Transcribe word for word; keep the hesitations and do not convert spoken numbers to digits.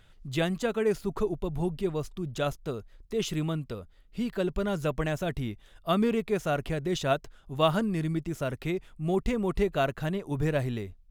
ज्यांच्याकडे सुखउपभोग्य वस्तू जास्त ते श्रीमंत ही कल्पना जपण्यासाठी अमेरिकेसारख्या देशात वाहननिर्मितीसारखे मोठे मोठे कारखाने उभे राहिले.